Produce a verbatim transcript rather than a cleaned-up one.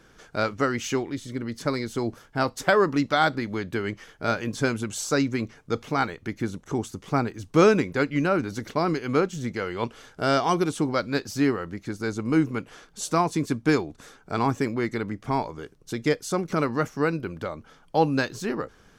Uh, very shortly. She's going to be telling us all how terribly badly we're doing uh, in terms of saving the planet, because, of course, the planet is burning. Don't you know? There's a climate emergency going on. Uh, I'm going to talk about net zero because there's a movement starting to build, and I think we're going to be part of it, to get some kind of referendum done on net zero.